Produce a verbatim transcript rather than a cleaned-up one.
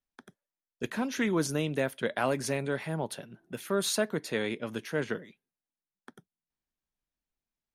The country was named after Alexander Hamilton, the first Secretary of the Treasury.